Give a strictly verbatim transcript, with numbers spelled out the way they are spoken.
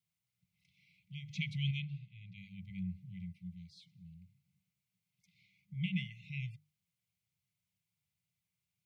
Luke chapter one then, and uh, I'll begin reading from verse one. Many have